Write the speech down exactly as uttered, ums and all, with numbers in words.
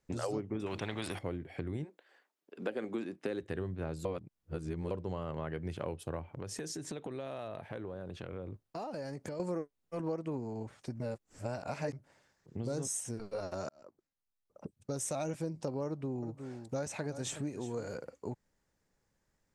من اول بالظبط. جزء وتاني جزء حل- حلوين. ده كان الجزء التالت تقريبا بتاع الزوج، بس برضه ما ما عجبنيش قوي بصراحه، بس هي السلسله كلها حلوه يعني شغاله. اه يعني كاوفر برضه بتبقى حاجة. بالظبط. بس بس عارف انت برضو لو عايز حاجة تشويق و...